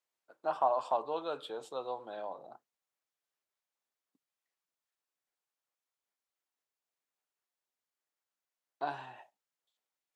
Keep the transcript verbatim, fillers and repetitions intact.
那好好多个角色都没有了。唉。